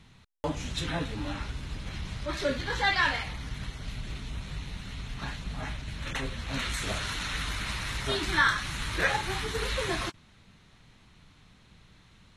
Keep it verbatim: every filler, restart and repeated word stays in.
我举起看什么？我手机都摔掉了。快快，我快死了！进去了。